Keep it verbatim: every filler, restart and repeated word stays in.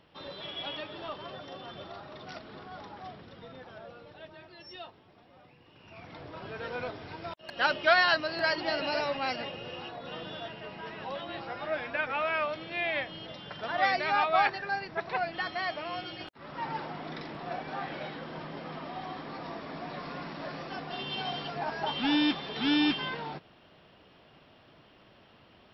साहब क्यों यार मजदूर आदमी हमारा वो मार सबरो इंडा खावे ओमनी सबरो इंडा खावे निकलो नी सबरो इंडा खाए घणो नी